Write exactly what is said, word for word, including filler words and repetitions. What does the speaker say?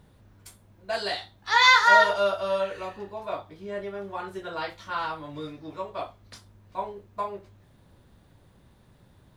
นั่นแหละเออเออเออแล้วกูก็แบบเฮียนี่แม่งวันซินไลฟ์ไทม์อ่ะมึงกูต้องแบบต้องต้อง